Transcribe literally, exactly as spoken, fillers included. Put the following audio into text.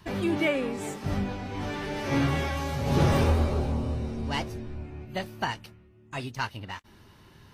few days. What the fuck are you talking about?